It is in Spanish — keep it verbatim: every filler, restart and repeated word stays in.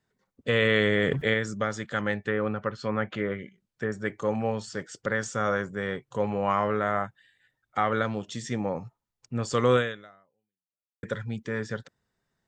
Eh, es básicamente una persona que desde cómo se expresa, desde cómo habla, habla muchísimo, no solo de la que transmite de cierta